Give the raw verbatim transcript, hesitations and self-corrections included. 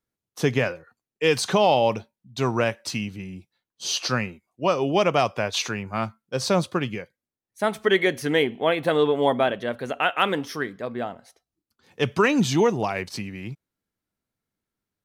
together. It's called DirecTV Stream. What what about that stream, huh? That sounds pretty good. Sounds pretty good to me. Why don't you tell me a little bit more about it, Jeff? Because I'm intrigued, I'll be honest. It brings your live T V